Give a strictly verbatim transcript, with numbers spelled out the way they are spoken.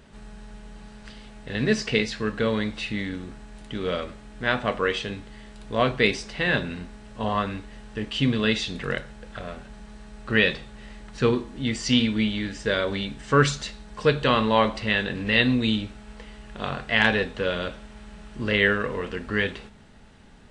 And in this case, we're going to do a math operation, log base ten, on the accumulation direct, uh, grid. So you see, we use uh, we first clicked on log ten, and then we uh, added the layer or the grid